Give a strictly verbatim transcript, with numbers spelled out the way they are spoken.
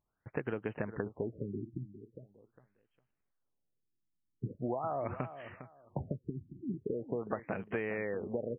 Este creo que está en PlayStation, de hecho. ¡Wow! Eso es bastante de